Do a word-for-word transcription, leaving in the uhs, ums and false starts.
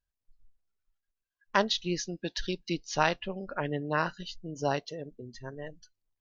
Anschließend betrieb die Zeitung eine Nachrichtenseite im Internet.